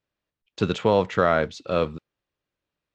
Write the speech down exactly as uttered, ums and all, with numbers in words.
to the twelve tribes of